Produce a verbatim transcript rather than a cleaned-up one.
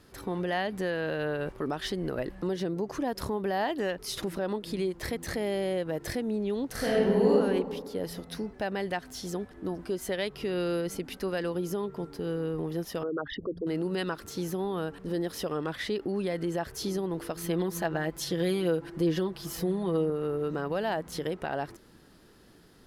Tremblade euh, pour le marché de Noël. Moi j'aime beaucoup la Tremblade, je trouve vraiment qu'il est très très bah, très mignon, très beau euh, et puis qu'il y a surtout pas mal d'artisans. Donc euh, c'est vrai que c'est plutôt valorisant quand euh, on vient sur un marché, quand on est nous-mêmes artisans, euh, de venir sur un marché où il y a des artisans. Donc forcément ça va attirer euh, des gens qui sont euh, bah, voilà, attirés par l'artisanat.